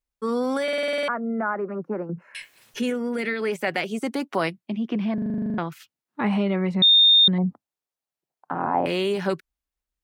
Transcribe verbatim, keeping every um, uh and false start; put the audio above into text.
Li- I'm not even kidding. He literally said that. He's a big boy and he can handle himself. I hate everything. I hope